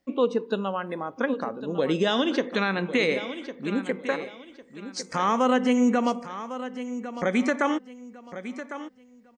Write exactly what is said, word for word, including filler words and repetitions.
తో చెప్తున్న వాడిని మాత్రం కాదు, నువ్వు అడిగావని చెప్తున్నానంటే విని చెప్తాను. స్థావర జంగమ ప్రవితతం ప్రవితతం